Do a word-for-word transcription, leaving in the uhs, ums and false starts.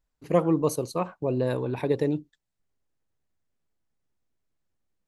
فراخ بالبصل صح ولا ولا حاجة تاني؟